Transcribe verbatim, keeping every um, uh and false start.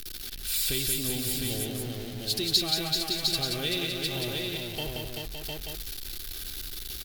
Faith No More. Sten Seiler, Sten Seiler,